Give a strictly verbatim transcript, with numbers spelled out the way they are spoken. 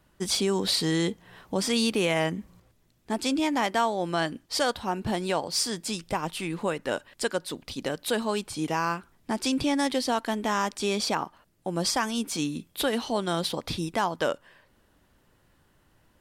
十七五十，我是依莲。那今天来到我们社团朋友世纪大聚会的这个主题的最后一集啦。那今天呢，就是要跟大家揭晓我们上一集最后呢所提到的